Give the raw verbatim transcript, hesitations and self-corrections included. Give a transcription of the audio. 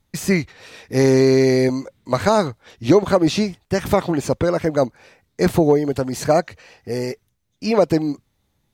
סי, מחר, יום חמישי, תכף אנחנו נספר לכם גם איפה רואים את המשחק. אם אתם